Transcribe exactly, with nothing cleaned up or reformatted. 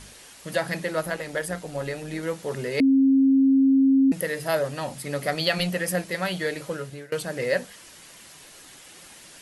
Mucha gente lo hace a la inversa, como lee un libro por leer. Interesado, no, sino que a mí ya me interesa el tema y yo elijo los libros a leer.